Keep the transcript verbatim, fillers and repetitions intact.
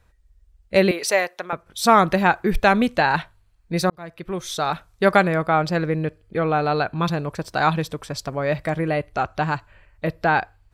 Eli se, että mä saan tehdä yhtään mitään, niin se on kaikki plussaa. Jokainen, joka on selvinnyt jollain lailla masennuksesta tai ahdistuksesta, voi ehkä rileittaa tähän, että